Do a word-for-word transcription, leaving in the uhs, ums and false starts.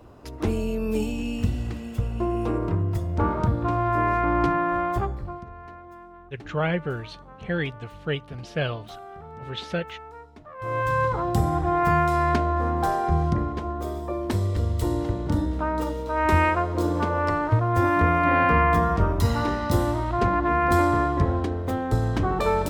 Be me. The drivers carried the freight themselves over such